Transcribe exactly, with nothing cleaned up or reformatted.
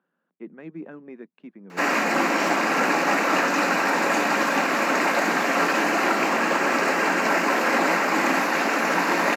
It may be only the keeping of it.